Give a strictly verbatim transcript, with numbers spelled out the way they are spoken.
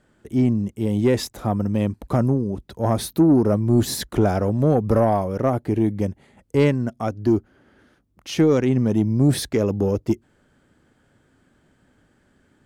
in i en gästhamn med en kanot och har stora muskler och mår bra och rak i ryggen, än att du kör in med din muskelbåt i